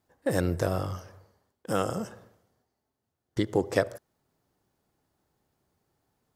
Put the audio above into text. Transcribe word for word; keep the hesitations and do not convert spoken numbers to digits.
And uh, uh, people kept